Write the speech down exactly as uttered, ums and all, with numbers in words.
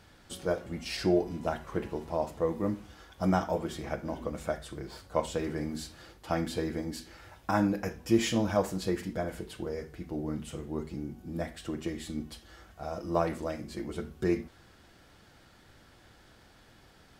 that we'd shortened that critical path programme, and that obviously had knock-on effects with cost savings, time savings, and additional health and safety benefits where people weren't sort of working next to adjacent uh, live lanes. It was a big